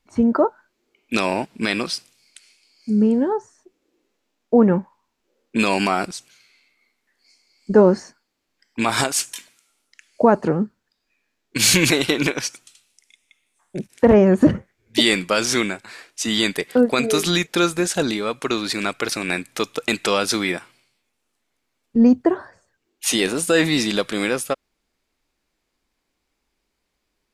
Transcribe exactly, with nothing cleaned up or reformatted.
¿Cinco? No, menos. Menos uno. No, más. Dos. Más. Cuatro. Menos. Tres. Bien, vas una. Siguiente. ¿Cuántos Ok. litros de saliva produce una persona en, to- en toda su vida? ¿Litros? Sí, esa está difícil. La primera está...